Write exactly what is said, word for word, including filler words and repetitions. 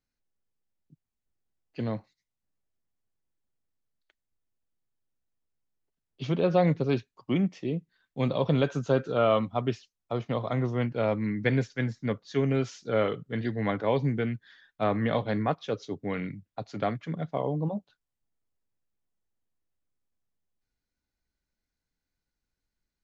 Genau. Ich würde eher sagen, tatsächlich Grüntee. Und auch in letzter Zeit ähm, habe ich, habe ich mir auch angewöhnt, ähm, wenn es, wenn es eine Option ist, äh, wenn ich irgendwo mal draußen bin, äh, mir auch ein Matcha zu holen. Hast du damit schon mal Erfahrung gemacht?